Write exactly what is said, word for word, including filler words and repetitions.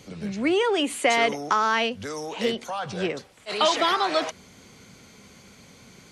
really said, I hate you. Obama looked